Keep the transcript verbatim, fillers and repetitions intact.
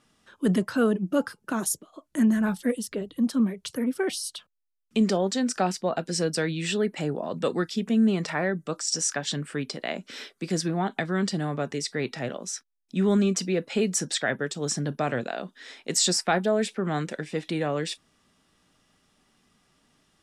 with the code BOOKGOSPEL, and that offer is good until March thirty-first. Indulgence Gospel episodes are usually paywalled, but we're keeping the entire books discussion free today because we want everyone to know about these great titles. You will need to be a paid subscriber to listen to Butter, though. It's just five dollars per month or fifty dollars